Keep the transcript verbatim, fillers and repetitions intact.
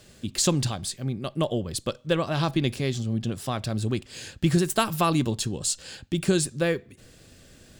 week. Sometimes, I mean, not, not always, but there, are, there have been occasions when we've done it five times a week because it's that valuable to us. Because they,